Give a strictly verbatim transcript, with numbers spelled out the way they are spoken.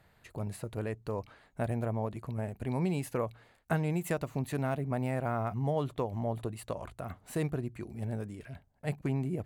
quando è stato eletto Narendra Modi come primo ministro, hanno iniziato a funzionare in maniera molto molto distorta, sempre di più viene da dire, e quindi